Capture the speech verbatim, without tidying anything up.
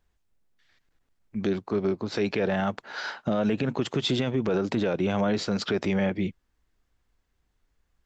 बिल्कुल बिल्कुल सही कह रहे हैं आप। अ, लेकिन कुछ कुछ चीजें अभी बदलती जा रही है हमारी संस्कृति में अभी।